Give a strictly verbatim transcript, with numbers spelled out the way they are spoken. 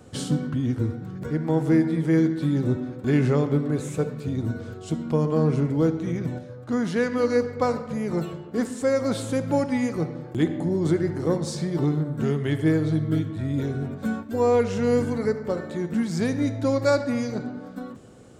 Soupire et m'en vais divertir les gens de mes satires. Cependant je dois dire que j'aimerais partir et faire s'ébaudir les cours et les grands cires de mes vers et mes dires. Moi je voudrais partir du zénith au nadir